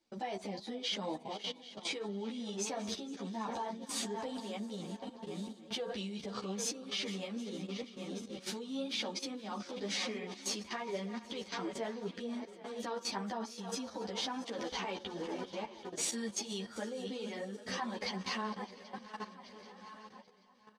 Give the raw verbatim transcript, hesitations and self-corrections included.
外在遵守，却无力像天主那般慈悲怜悯。这比喻的核心是怜悯。福音首先描述的是其他人对躺在路边遭强盗袭击后的伤者的态度。司机和内卫人看了看他，